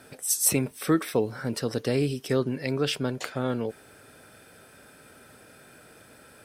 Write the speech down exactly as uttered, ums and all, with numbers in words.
seemed fruitful until the day he killed an Englishman colonel.